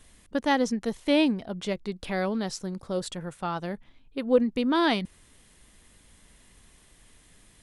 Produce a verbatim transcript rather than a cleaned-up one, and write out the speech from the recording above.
"But that isn't the thing," objected Carol, nestling close to her father. "It wouldn't be mine."